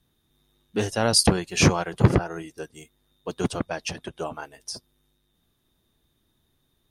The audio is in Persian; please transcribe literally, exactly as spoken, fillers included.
بهتر از توئه که شوهرتو فراری دادی با دوتا بچه تو دامنت.